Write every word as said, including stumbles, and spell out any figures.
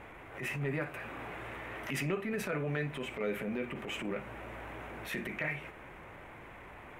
es inmediata. Y si no tienes argumentos para defender tu postura, se te cae.